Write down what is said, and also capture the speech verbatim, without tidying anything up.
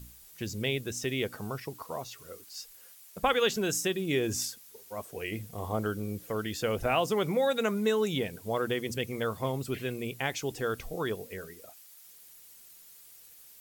which has made the city a commercial crossroads. The population of the city is roughly one hundred thirty so thousand, with more than a million Waterdhavians making their homes within the actual territorial area.